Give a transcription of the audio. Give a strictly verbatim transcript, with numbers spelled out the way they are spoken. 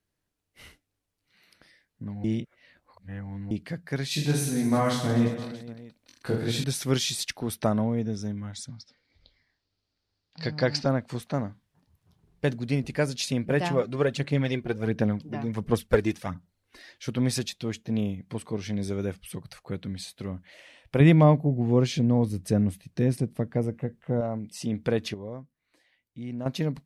Но и, и как реши да се занимаваш, нали? Как реши да свърши всичко останало и да занимаваш само с това? Как, как стана? Какво стана? Пет години ти каза, че си им пречила. Да. Добре, чакай, има един предварителен да. един въпрос преди това. Защото мисля, че той ще ни по-скоро ще ни заведе в посоката, в която ми се струва. Преди малко говореше много за ценностите, след това каза как а, си им пречила и начинът, по